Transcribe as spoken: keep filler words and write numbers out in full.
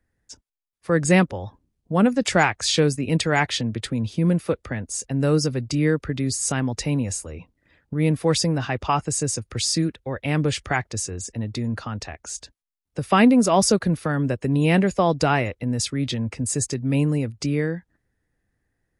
For example, one of the tracks shows the interaction between human footprints and those of a deer produced simultaneously, reinforcing the hypothesis of pursuit or ambush practices in a dune context. The findings also confirm that the Neanderthal diet in this region consisted mainly of deer,